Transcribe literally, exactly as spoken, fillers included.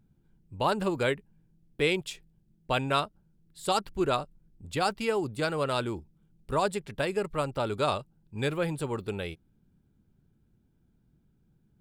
బాంధవ్గఢ్, పేంచ్, పన్నా, సాత్పురా జాతీయ ఉద్యానవనాలు project tiger ప్రాంతాలుగా నిర్వహించబడుతున్నాయి.